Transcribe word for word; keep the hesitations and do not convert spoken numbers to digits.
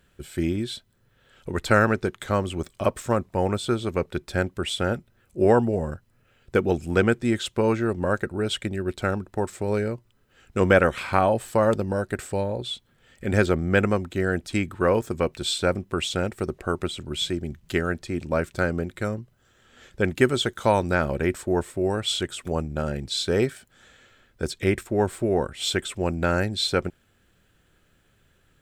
the fees, a retirement that comes with upfront bonuses of up to ten percent or more that will limit the exposure of market risk in your retirement portfolio, no matter how far the market falls, and has a minimum guaranteed growth of up to seven percent for the purpose of receiving guaranteed lifetime income, then give us a call now at eight four four, six one nine, SAFE. That's eight four four, six one nine, seven